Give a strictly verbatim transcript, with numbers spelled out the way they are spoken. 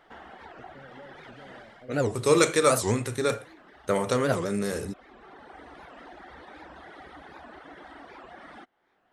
انا كنت اقول لك كده، اصل هو انت كده انت معتمد على ان